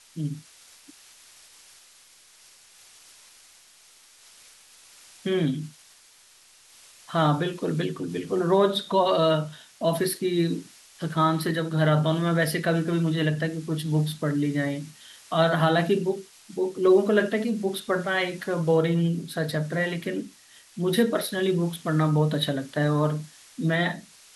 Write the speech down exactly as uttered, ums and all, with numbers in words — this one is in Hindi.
हम्म। हम्म। हाँ बिल्कुल बिल्कुल बिल्कुल, रोज को अ, ऑफिस की थकान से जब घर आता हूँ मैं, वैसे कभी कभी मुझे लगता है कि कुछ बुक्स पढ़ ली जाएं। और हालांकि बुक बुक लोगों को लगता है कि बुक्स पढ़ना एक बोरिंग सा चैप्टर है, लेकिन मुझे पर्सनली बुक्स पढ़ना बहुत अच्छा लगता है। और मैं